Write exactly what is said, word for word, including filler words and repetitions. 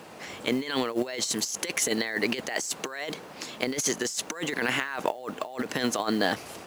And then I'm going to wedge some sticks in there to get that spread. And this is the spread you're going to have. All, all depends on the